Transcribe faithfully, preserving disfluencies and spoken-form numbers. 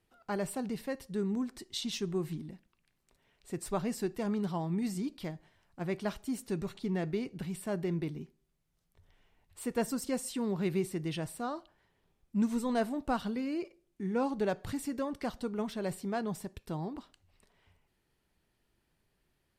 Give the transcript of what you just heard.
à la salle des fêtes de Moult-Chiche-Beauville. Cette soirée se terminera en musique avec l'artiste burkinabé Drissa Dembélé. Cette association Rêver c'est déjà ça, nous vous en avons parlé lors de la précédente carte blanche à la CIMAD en septembre.